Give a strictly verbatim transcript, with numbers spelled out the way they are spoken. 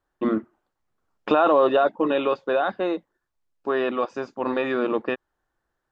Mm, Claro, ya con el hospedaje, pues lo haces por medio de lo que